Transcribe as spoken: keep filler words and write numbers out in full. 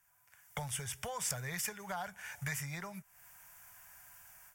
con su esposa de ese lugar, decidieron